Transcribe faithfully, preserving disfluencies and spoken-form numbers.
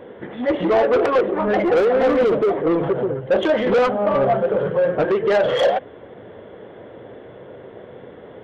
А что, Julien? Impeccable.